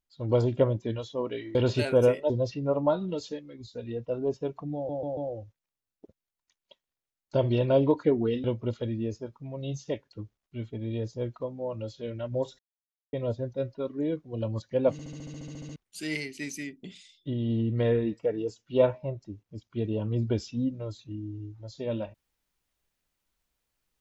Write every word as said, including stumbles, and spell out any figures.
Son básicamente unos sobrevivientes. Pero si Claro, fuera sí. una así normal, no sé, me gustaría tal vez ser como también algo que huele, pero preferiría ser como un insecto. Preferiría ser como, no sé, una mosca que no hacen tanto ruido como la mosca de la... Sí, sí, sí. Y me dedicaría a espiar gente, espiaría a mis vecinos y, no sé, a la